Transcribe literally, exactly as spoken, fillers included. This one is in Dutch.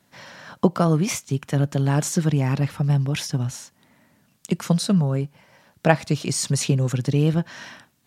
Ook al wist ik dat het de laatste verjaardag van mijn borsten was. Ik vond ze mooi. Prachtig is misschien overdreven,